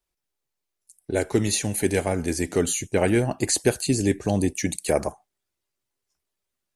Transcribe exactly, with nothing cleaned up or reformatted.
La Commission fédérale des écoles supérieures expertise les plans d'études cadres.